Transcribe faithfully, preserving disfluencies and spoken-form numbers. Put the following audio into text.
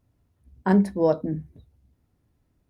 Antworten